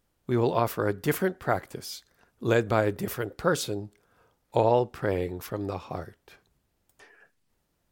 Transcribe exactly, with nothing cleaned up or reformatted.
we will offer a different practice led by a different person, all praying from the heart.